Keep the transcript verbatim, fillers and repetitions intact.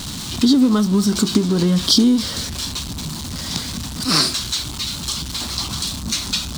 Deixa eu ver umas blusas que eu pendurei aqui.